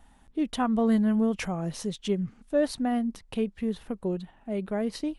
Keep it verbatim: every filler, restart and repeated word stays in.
"You tumble in and we'll try," says Jim. "First man to keep you for good, eh, Gracie?"